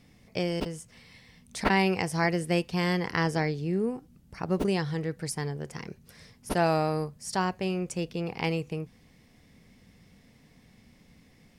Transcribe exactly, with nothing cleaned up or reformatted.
is trying as hard as they can, as are you, probably one hundred percent of the time. So stopping, taking anything.